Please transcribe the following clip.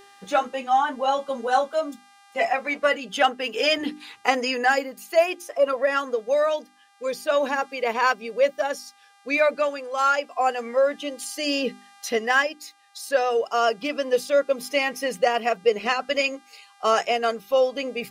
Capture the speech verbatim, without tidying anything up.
jumping on. Welcome, welcome to everybody jumping in and the United States and around the world. We're so happy to have you with us. We are going live on emergency tonight. So uh, given the circumstances that have been happening uh, and unfolding before